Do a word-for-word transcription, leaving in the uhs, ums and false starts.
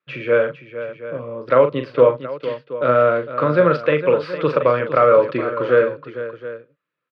čiže, čiže uh, zdravotníctvo, uh, consumer staples, tu sa bavíme práve o tých akože